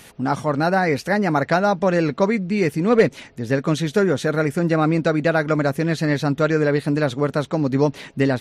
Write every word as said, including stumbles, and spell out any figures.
Una jornada extraña marcada por el COVID diecinueve. Desde el consistorio se realizó un llamamiento a evitar aglomeraciones en el santuario de la Virgen de las Huertas con motivo de las